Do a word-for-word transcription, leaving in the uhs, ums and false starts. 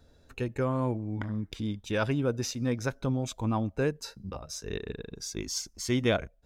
quelqu'un ou, qui, qui arrive à dessiner exactement ce qu'on a en tête, bah, c'est, c'est, c'est idéal.